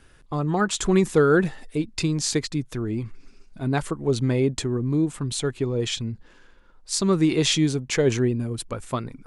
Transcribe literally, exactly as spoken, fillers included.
On March twenty-third, eighteen sixty-three, an effort was made to remove from circulation some of the issues of Treasury notes by funding them.